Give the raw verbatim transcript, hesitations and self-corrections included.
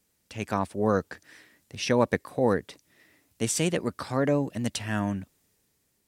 take off work. They show up at court. They say that Ricardo and the town